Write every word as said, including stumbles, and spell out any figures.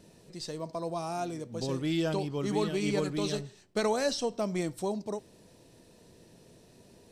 y se iban para los baales y después volvían, se, y volvían y volvían. Y volvían. Entonces, pero eso también fue un pro